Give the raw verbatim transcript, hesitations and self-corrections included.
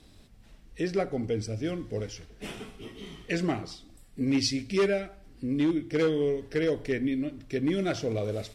Es la compensación por eso. Es más, ni siquiera, ni, creo, creo que, ni, que ni una sola de las